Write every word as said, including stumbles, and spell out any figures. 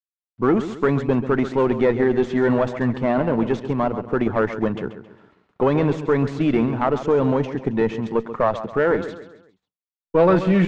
Bruce, spring's been pretty slow to get here this year in Western Canada, and we just came out of a pretty harsh winter. Going into spring seeding, how do soil moisture conditions look across the prairies? Well, as usual,